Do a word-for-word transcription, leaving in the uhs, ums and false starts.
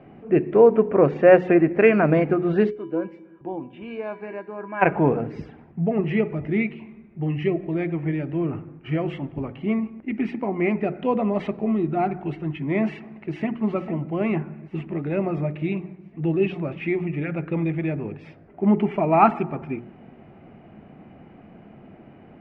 de todo o processo de treinamento dos estudantes. Bom dia, vereador Marcos. Bom dia, Patrick. Bom dia ao colega vereador Gelson Polacchini e principalmente a toda a nossa comunidade constantinense que sempre nos acompanha nos programas aqui do Legislativo direto da Câmara de Vereadores. Como tu falaste, Patrick,